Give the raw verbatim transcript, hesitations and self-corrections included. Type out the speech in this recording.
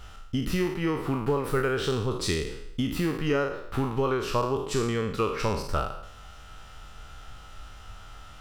ইথিওপীয় football federation হচ্ছে ইথিওপিয়ার ফুটবলের সর্বোচ্চ নিয়ন্ত্রক সংস্থা।